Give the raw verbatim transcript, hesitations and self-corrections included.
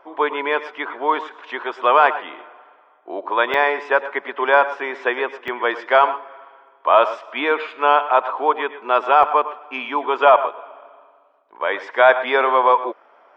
Группа немецких войск в Чехословакии, уклоняясь от капитуляции советским войскам, поспешно отходит на запад и юго-запад. Войска первого